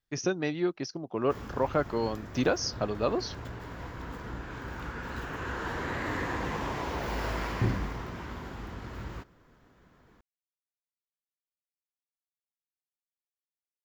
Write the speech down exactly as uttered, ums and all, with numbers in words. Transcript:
que está en medio, que es como color roja con tiras a los lados.